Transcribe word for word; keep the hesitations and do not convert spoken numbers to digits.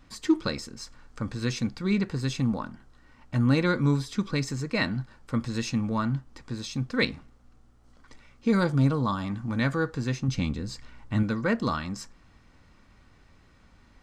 two places, from position three to position one, and later it moves two places again, from position one to position three. Here I've made a line whenever a position changes, and the red lines